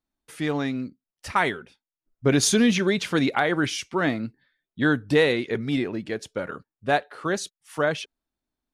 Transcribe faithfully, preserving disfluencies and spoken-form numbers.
feeling tired. But as soon as you reach for the Irish Spring, your day immediately gets better. That crisp, fresh